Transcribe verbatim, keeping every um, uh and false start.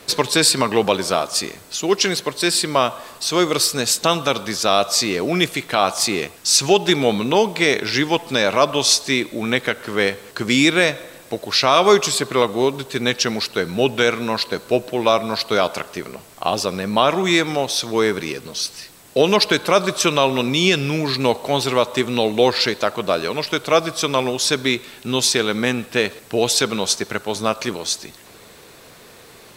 s procesima globalizacije, suočeni s procesima svojevrsne standardizacije, unifikacije, svodimo mnoge životne radosti u nekakve kvire, pokušavajući se prilagoditi nečemu što je moderno, što je popularno, što je atraktivno, a zanemarujemo svoje vrijednosti. Ono što je tradicionalno nije nužno konzervativno, loše i tako dalje. Ono što je tradicionalno u sebi nosi elemente posebnosti, prepoznatljivosti.